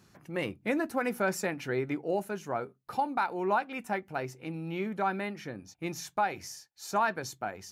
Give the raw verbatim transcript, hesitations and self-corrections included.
me. In the twenty-first century, the authors wrote, combat will likely take place in new dimensions, in space, cyberspace,